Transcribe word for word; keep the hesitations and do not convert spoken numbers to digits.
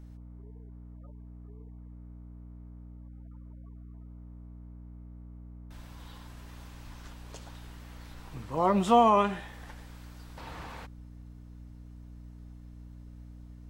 Bottom's on.